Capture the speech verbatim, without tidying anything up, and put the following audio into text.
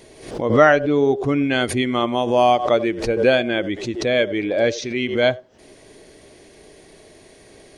وبعد، كنا فيما مضى قد ابتدأنا بكتاب الأشربة،